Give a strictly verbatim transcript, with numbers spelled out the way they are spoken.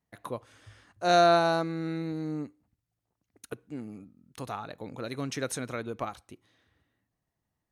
Ecco. Um, totale, comunque, la riconciliazione tra le due parti.